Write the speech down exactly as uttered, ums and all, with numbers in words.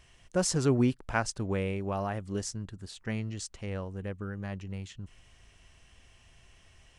Thus has a week passed away, while I have listened to the strangest tale that ever imagination